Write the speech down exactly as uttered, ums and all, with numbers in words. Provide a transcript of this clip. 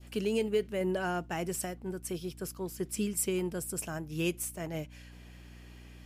gelingen wird, wenn äh, beide Seiten tatsächlich das große Ziel sehen, dass das Land jetzt eine